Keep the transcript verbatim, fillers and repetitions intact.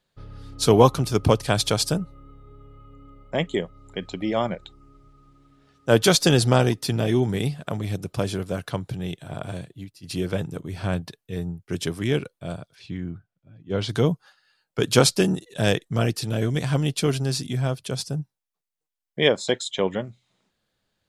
So welcome to the podcast, Justin. Thank you. Good to be on it. Now, Justin is married to Naomi, and we had the pleasure of their company at a U T G event that we had in Bridge of Weir uh, a few uh, years ago. But Justin, uh, married to Naomi, how many children is it you have, Justin? We have six children.